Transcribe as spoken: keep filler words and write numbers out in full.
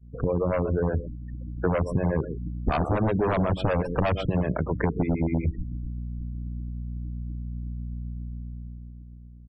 povedal, že, že vlastne nás obmedzila naša strašne ako keby